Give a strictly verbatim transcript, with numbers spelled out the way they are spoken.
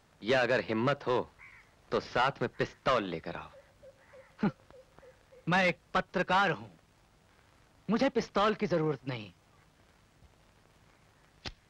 या अगर हिम्मत हो तो साथ में पिस्तौल लेकर आओ। मैं एक पत्रकार हूं, मुझे पिस्तौल की जरूरत नहीं।